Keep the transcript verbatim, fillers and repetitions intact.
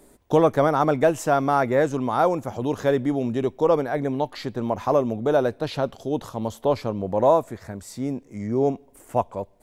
كولر كمان عمل جلسة مع جهازه المعاون في حضور خالد بيبو مدير الكرة من أجل مناقشة المرحلة المقبلة التي تشهد خوض خمستاشر مباراة في خمسين يوم فقط.